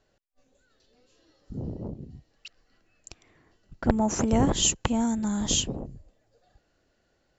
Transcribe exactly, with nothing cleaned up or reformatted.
камуфляж шпионаж